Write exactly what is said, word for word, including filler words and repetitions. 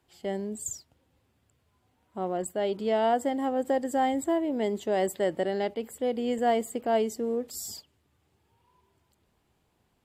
sections. How was the ideas and how was the designs of women's choice leather and latex ladies ice Sakai suits?